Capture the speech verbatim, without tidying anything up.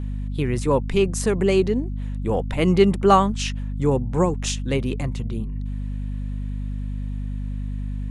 Here is your pig, Sir Bladen, your pendant, Blanche, your brooch, Lady Enterdean.